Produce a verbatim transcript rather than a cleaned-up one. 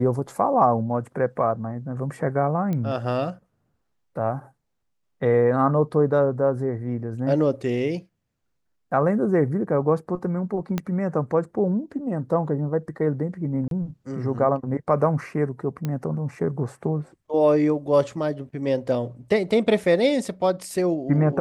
E eu vou te falar o modo de preparo, mas nós vamos chegar lá ainda, Aham. tá? É, anotou aí da- das ervilhas, né? Anotei. Além das ervilhas, cara, eu gosto de pôr também um pouquinho de pimentão. Pode pôr um pimentão, que a gente vai picar ele bem pequenininho e jogar Uhum. lá no meio pra dar um cheiro, que o pimentão dá um cheiro gostoso. Ó, eu gosto mais do pimentão. Tem, tem preferência? Pode ser o, Pimentão